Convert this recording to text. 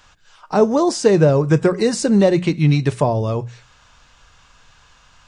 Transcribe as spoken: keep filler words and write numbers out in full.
I will say, though, that there is some netiquette you need to follow.